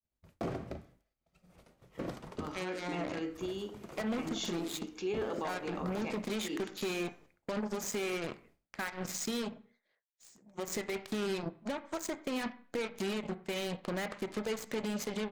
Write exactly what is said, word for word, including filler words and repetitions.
É, é muito triste. É muito triste porque quando você cai em si, você vê que não que você tenha perdido tempo, né? Porque toda a experiência de